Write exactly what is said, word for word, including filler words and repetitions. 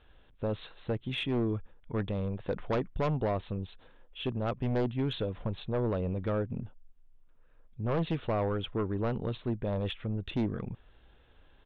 Thus Sekishiu ordained that white plum blossoms should not be made use of when snow lay in the garden. Noisy flowers were relentlessly banished from the tea room.